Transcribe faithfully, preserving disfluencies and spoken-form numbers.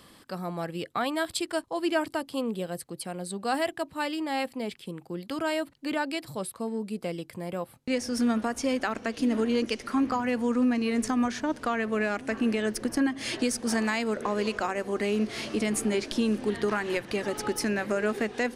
Կհամարվի այն աղջիկը, ով իր արտաքին գեղեցկությանը զուգահեռ կփայլի նաև ներքին կուլտուրայով, գրագետ խոսքով ու գիտելիքներով։ Ես ուզում եմ բացի այդ արտաքինը, որ իրենք այդքան կարևորում են, իրենց համար շատ կարևոր է արտաքին գեղեցկությունը, ես կուզենայի, որ ավելի կարևորեին իրենց ներքին կուլտուրան եւ գեղեցկությունը, որովհետեւ